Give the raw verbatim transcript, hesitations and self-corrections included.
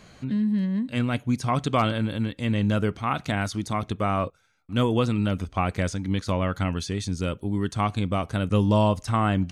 Mm-hmm. And like we talked about in, in, in another podcast, we talked about, no, it wasn't another podcast. I can mix all our conversations up, but we were talking about kind of the law of time.